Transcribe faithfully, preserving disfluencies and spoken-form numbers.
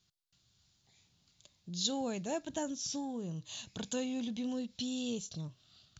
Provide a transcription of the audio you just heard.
джой давай потанцуем про твою любимую песню